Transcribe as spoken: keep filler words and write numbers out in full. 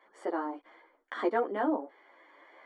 said I. I don't know.